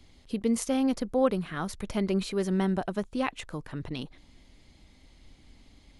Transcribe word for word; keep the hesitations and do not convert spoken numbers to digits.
He'd been staying at a boarding house pretending she was a member of a theatrical company.